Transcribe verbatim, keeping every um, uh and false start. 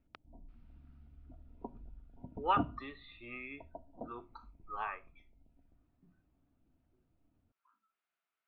What did she look like?